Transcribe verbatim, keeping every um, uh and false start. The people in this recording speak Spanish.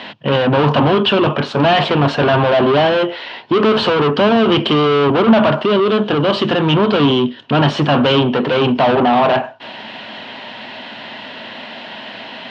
Eh, me gusta mucho los personajes, no sé, las modalidades y por sobre todo de que bueno, una partida dura entre dos y tres minutos y no necesitas veinte, treinta o una hora.